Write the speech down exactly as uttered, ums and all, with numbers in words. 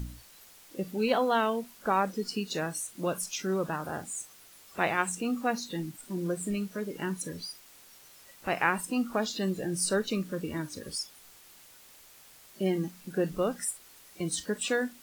If we allow God to teach us what's true about us, by asking questions and listening for the answers, by asking questions and searching for the answers, in good books, in scripture,